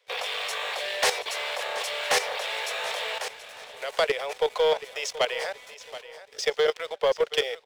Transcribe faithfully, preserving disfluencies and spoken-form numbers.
Una pareja un poco dispareja. Siempre me preocupaba porque